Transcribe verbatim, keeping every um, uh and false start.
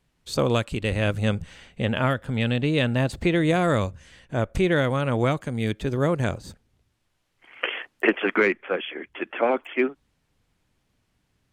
So lucky to have him in our community, and that's Peter Yarrow. Uh, Peter, I want to welcome you to the Roadhouse. It's a great pleasure to talk to you